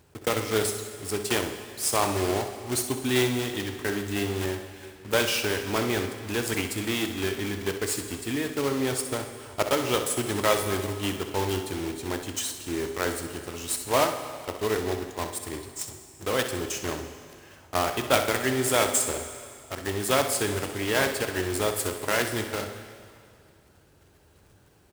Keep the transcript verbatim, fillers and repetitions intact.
торжеств, затем само выступление или проведение, дальше момент для зрителей для, или для посетителей этого места, а также обсудим разные другие дополнительные тематические праздники торжества, которые могут вам встретиться. Давайте начнем. Итак, организация. Организация мероприятия, организация праздника.